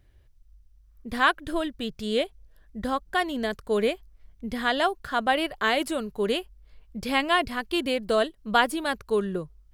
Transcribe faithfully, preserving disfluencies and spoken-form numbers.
ঢাকঢোল পিটিয়ে, ঢক্কানিনাদ করে, ঢালাও খাবারের আয়োজন করে, ঢ্যাঙাঢাকিদের দল বাজিমাত করল।